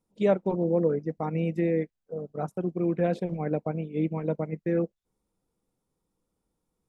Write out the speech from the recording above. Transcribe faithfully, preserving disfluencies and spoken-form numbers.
কি আর করবো বলো, এই যে পানি যে আহ, রাস্তার উপরে উঠে আসে ময়লা পানি, এই ময়লা পানিতেও